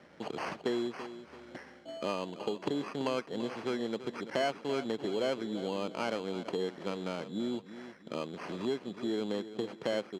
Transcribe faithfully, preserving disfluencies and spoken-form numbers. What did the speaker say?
space, um, quotation mark, and this is where you're going to put your password, make it whatever you want. I don't really care because I'm not you. Um, this is your computer, make this password